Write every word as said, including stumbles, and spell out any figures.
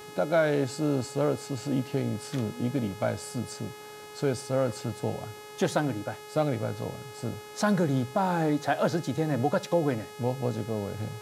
大概是十二次，是一天一次，一个礼拜四次，所以十二次做完，就三个礼拜，三个礼拜做完是三个礼拜才二十几天呢，没到一个月呢，没没一个月。